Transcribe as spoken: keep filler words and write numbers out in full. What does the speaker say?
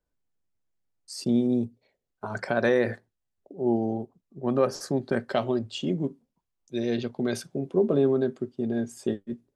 Sim. Ah, cara, é. O, quando o assunto é carro antigo, é, já começa com um problema, né? Porque, né, se